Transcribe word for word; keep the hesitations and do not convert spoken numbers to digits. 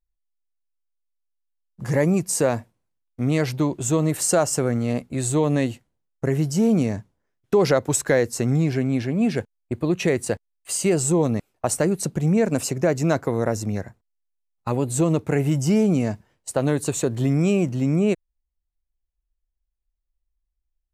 Граница между зоной всасывания и зоной проведения тоже опускается ниже, ниже, ниже, и получается, все зоны остаются примерно всегда одинакового размера. А вот зона проведения становится все длиннее и длиннее.